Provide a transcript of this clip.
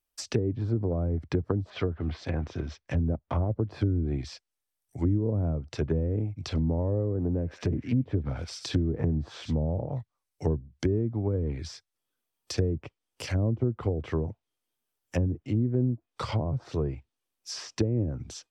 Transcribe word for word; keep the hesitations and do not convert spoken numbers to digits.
stages of life, different circumstances, and the opportunities we will have today, tomorrow, and the next day, each of us to, in small or big ways, take countercultural and even costly stands